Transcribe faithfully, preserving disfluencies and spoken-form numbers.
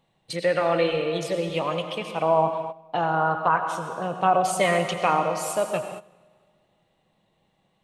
girerò le isole Ioniche, farò uh, Pax, uh, Paros e Antiparos per